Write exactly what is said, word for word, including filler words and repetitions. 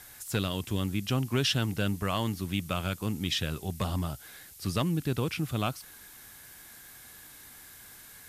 Bestsellerautoren wie John Grisham, Dan Brown sowie Barack und Michelle Obama. Zusammen mit der deutschen Verlags